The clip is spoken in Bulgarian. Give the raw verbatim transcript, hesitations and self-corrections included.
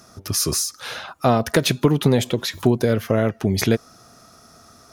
с. А, така че първото нещо, ако си купувате Air Fryer, помислете